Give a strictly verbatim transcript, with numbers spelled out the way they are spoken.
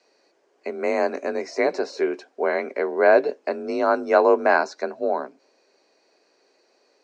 A man in a Santa suit wearing a red and neon yellow mask and horn.